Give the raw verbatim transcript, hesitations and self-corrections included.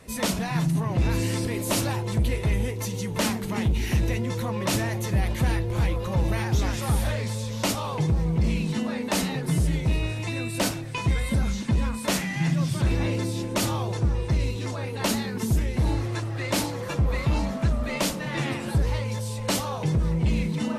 bathroom, bitch slap, you getting hit till you act right. Then you coming back to that crack pipe called rap life. H O E, you ain't the M C. User, user, user, user. H O E, you ain't the M C. The big, the big, the big names. H O E, you ain't